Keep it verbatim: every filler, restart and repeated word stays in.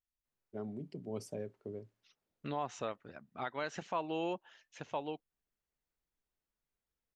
Era muito boa essa época, velho. Nossa, agora você falou, você falou